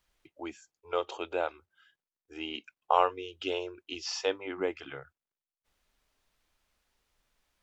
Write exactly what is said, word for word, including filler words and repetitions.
with Notre Dame, the Army game is semi-regular.